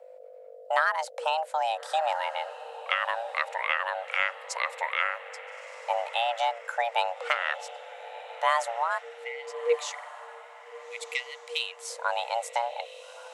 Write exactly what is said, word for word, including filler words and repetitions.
Not as painfully accumulated, atom after atom, act after act, in an aged, creeping past, but as one vast picture, which God paints on the instant